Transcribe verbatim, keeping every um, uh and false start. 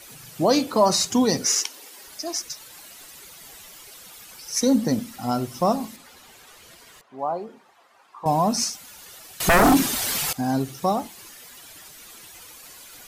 Y cos two x, just same thing, alpha y cos two alpha